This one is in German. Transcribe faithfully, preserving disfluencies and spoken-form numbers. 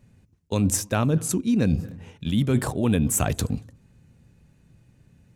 Und damit zu Ihnen, liebe Kronenzeitung.